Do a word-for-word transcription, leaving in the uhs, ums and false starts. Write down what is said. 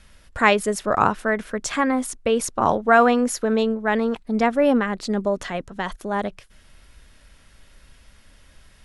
Prizes were offered for tennis, baseball, rowing, swimming, running, and every imaginable type of athletic.